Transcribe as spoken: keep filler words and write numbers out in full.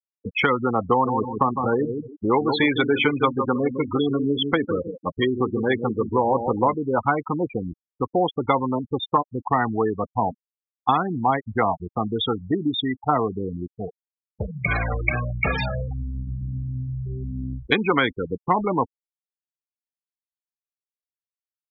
The children adorn with front page. The overseas editions of the Jamaica Gleaner newspaper appeal to Jamaicans abroad to lobby their high commission to force the government to stop the crime wave at home. I'm Mike Jarvis, and this is B B C Caribbean Report. In Jamaica, the problem of